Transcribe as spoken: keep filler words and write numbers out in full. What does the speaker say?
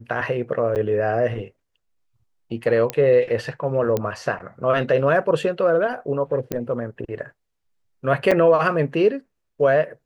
porcentajes y probabilidades y, y creo que ese es como lo más sano. noventa y nueve por ciento verdad, uno por ciento mentira. No es que no vas a mentir, puede,